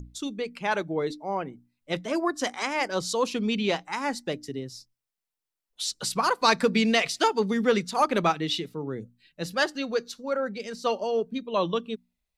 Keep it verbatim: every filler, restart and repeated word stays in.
two big categories on it. If they were to add a social media aspect to this, Spotify could be next up if we're really talking about this shit for real. Especially with Twitter getting so old, people are looking